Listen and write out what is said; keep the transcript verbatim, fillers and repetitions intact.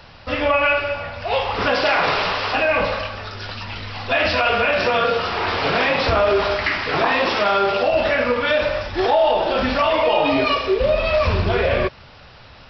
Come on up. Let's down. And out. Legs low, legs low. Legs low. Legs low. All can reverse. Oh, does it roll on you?